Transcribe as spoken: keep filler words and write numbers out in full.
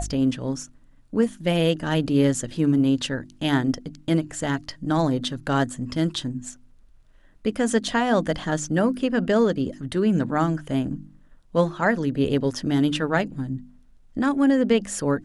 angels, with vague ideas of human nature and inexact knowledge of God's intentions. Because a child that has no capability of doing the wrong thing will hardly be able to manage a right one, not one of the big sort